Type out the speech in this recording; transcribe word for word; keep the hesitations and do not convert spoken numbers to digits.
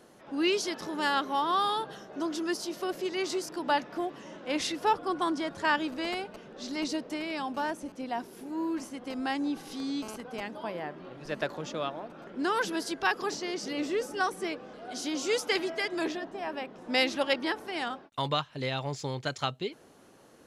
Oui, j'ai trouvé un rang, donc je me suis faufilée jusqu'au balcon et je suis fort contente d'y être arrivée. Je l'ai jeté et en bas, c'était la foule, c'était magnifique, c'était incroyable. Vous êtes accrochée au hareng? Non, je me suis pas accrochée, je l'ai juste lancé. J'ai juste évité de me jeter avec, mais je l'aurais bien fait. Hein. En bas, les harengs sont attrapés.